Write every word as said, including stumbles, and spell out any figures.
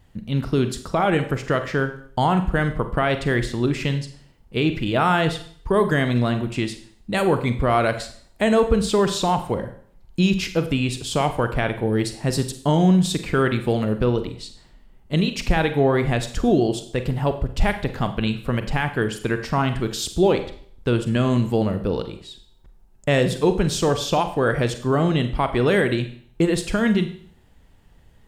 It includes cloud infrastructure, on-prem proprietary solutions, A P Is, programming languages, networking products, and open source software. Each of these software categories has its own security vulnerabilities, and each category has tools that can help protect a company from attackers that are trying to exploit those known vulnerabilities. As open source software has grown in popularity, it has turned in